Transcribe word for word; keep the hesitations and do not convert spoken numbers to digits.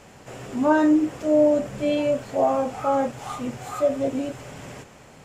One, two, three, four, five, six, seven, eight.